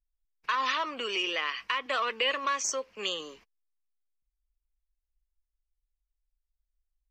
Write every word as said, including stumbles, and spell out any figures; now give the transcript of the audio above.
Alhamdulillah, ada order masuk nih.